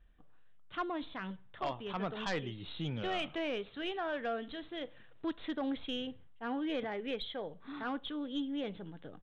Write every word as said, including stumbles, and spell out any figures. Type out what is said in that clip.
他们想特别的东西、哦、他们太理性了。对对，所以呢，人就是不吃东西，然后越来越瘦，然后住医院什么的。